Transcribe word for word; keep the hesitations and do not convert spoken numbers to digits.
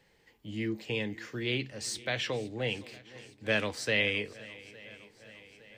you can create a special link that'll say